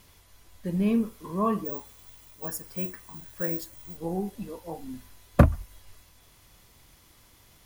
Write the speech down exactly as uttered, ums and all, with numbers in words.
The name Rollo was a take on the phrase "roll your own".